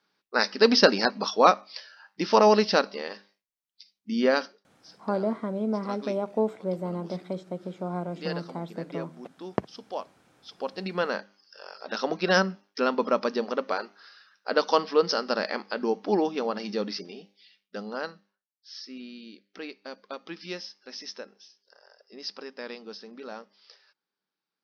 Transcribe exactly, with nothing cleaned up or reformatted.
Nah, kita bisa lihat bahwa di four hourly chart-nya dia حالا همه محل باید قفل بزنن به خشتک شوهراشون ترس تو. Dia butuh support. Supportnya di mana? Nah, ada kemungkinan dalam beberapa jam ke depan ada confluence antara M A twenty yang warna hijau di sini dengan si pre, uh, uh, previous resistance. Nah, ini seperti teori yang gue sering bilang,